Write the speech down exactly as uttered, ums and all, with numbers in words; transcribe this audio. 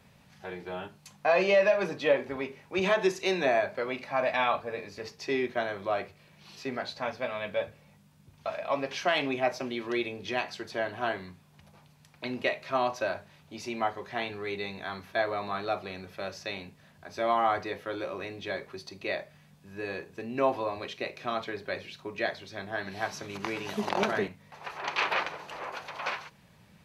Heading down? Uh, yeah, that was a joke that we we had this in there, but we cut it out because it was just too kind of like too much time spent on it. But uh, on the train, we had somebody reading Jack's Return Home. In Get Carter, you see Michael Caine reading um, Farewell My Lovely in the first scene, and so our idea for a little in joke was to get the the novel on which Get Carter is based, which is called Jack's Return Home, and have somebody reading it on the train.